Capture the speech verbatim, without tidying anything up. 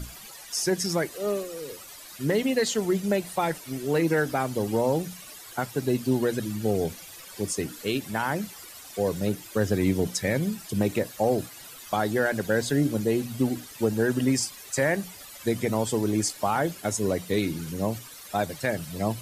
six is like, uh, maybe they should remake five later down the road after they do Resident Evil, let's say eight, nine, or make Resident Evil ten to make it, oh, five-year anniversary. When they do, when they release ten, they can also release five as a, like, hey, you know, five and ten, you know.